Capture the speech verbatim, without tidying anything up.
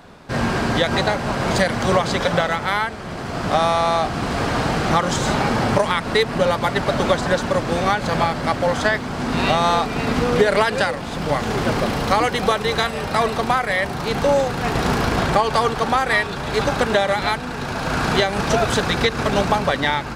Ya kita sirkulasi kendaraan uh, harus proaktif dalam arti petugas dinas perhubungan sama Kapolsek uh, biar lancar semua. Kalau dibandingkan tahun kemarin itu, kalau tahun kemarin itu kendaraan yang cukup sedikit, penumpang banyak.